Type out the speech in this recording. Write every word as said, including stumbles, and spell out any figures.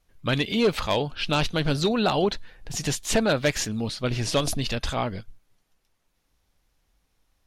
Meine Ehefrau schnarcht manchmal so laut, dass ich das Zimmer wechseln muss, weil ich es sonst nicht ertrage.